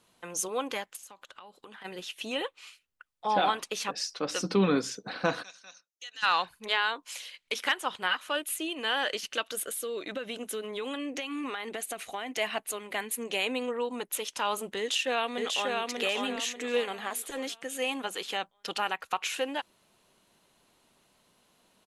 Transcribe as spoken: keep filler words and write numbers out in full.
Mein Sohn, der zockt auch unheimlich viel. Und Tja, ich habe ist was zu tun ist. Genau, ja. Ich kann es auch nachvollziehen, ne? Ich glaube, das ist so überwiegend so ein Jungen-Ding. Mein bester Freund, der hat so einen ganzen Gaming-Room mit zigtausend Bildschirmen und Bildschirmen Gaming-Stühlen und hast du nicht gesehen, was ich ja totaler Quatsch finde.